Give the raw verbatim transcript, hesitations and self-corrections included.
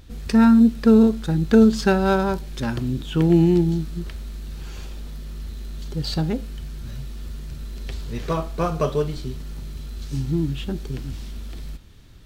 Kanto kanto sa chanson. Tu savais? Mais pas, pas, pas toi d'ici. Mmh, chanter.